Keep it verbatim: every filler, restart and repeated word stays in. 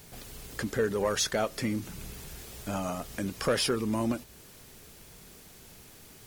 compared to our scout team uh, and the pressure of the moment.